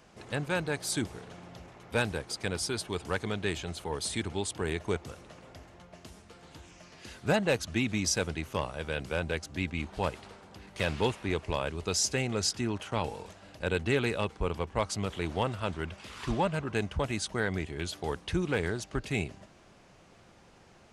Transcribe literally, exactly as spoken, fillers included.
And Vandex Super. Vandex can assist with recommendations for suitable spray equipment. Vandex B B seventy-five and Vandex B B White can both be applied with a stainless steel trowel at a daily output of approximately one hundred to one hundred twenty square meters for two layers per team.